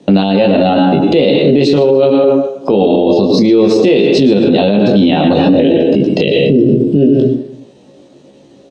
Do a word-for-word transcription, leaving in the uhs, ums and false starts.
な、嫌だなって言って、で、小学校を卒業して、中学に上がるときにはもうやめるって言って、うんうん